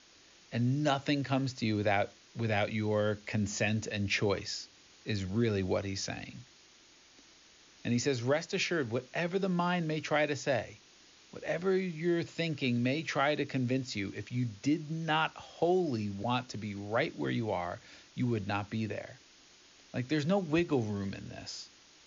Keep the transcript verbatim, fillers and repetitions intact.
And nothing comes to you without without your consent and choice, is really what he's saying. And he says, rest assured, whatever the mind may try to say, whatever your thinking may try to convince you, if you did not wholly want to be right where you are, you would not be there. Like, there's no wiggle room in this.